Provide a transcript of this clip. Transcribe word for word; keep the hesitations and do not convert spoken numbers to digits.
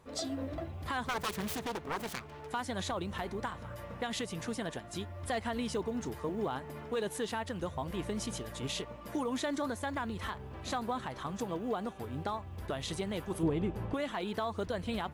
鸡乌太后在陈世飞的脖子上发现了少林排毒大法，让事情出现了转机。再看丽秀公主和乌丸为了刺杀正德皇帝分析起了局势。护龙山庄的三大密探上官海棠中了乌丸的火云刀，短时间内不足为虑。归海一刀和段天涯